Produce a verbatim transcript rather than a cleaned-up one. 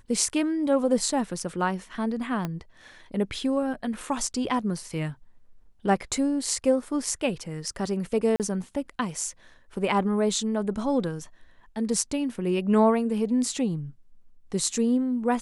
They skimmed over the surface of life hand in hand, in a pure and frosty atmosphere, like two skilful skaters cutting figures on thick ice for the admiration of the beholders, and disdainfully ignoring the hidden stream. The stream rested